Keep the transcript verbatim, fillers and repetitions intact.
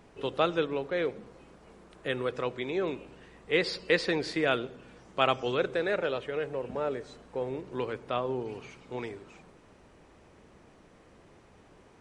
total del bloqueo, en nuestra opinión, es esencial para poder tener relaciones normales con los Estados Unidos.